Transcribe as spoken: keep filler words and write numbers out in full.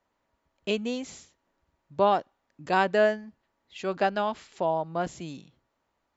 Anice bought Garden Stroganoff For Mercy